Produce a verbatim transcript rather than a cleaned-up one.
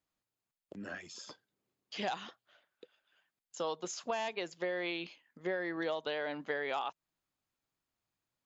Nice. Yeah. So the swag is very, very real there and very awesome.